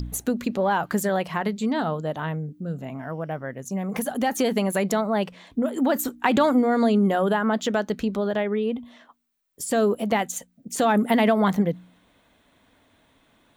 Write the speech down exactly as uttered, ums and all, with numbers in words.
spook people out because they're like, how did you know that I'm moving or whatever it is? You know what I mean? Because that's the other thing is I don't like what's I don't normally know that much about the people that I read. So that's so I'm and I don't want them to